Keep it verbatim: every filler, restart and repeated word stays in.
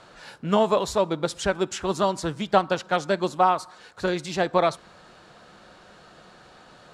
Nowe osoby bez przerwy przychodzące. Witam też każdego z was, kto jest dzisiaj po raz